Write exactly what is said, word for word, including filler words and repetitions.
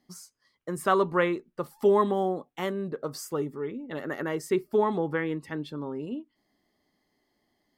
and celebrate the formal end of slavery, and, and, and I say formal very intentionally,